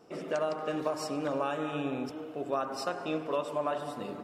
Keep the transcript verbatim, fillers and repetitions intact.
Ela tendo vacina lá em povoado de Saquinho, próximo a Lajes Negras.